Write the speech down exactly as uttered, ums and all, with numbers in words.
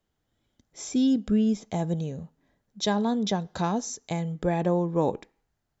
Sea Breeze Avenue Jalan Janggus and Braddell Road